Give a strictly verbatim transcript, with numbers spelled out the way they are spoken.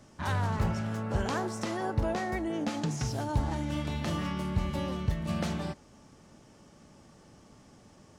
but I'm still burning inside.